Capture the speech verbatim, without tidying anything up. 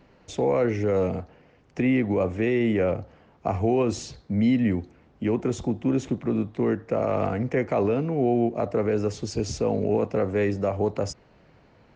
soja, trigo, aveia, arroz, milho e outras culturas que o produtor está intercalando ou através da sucessão ou através da rotação.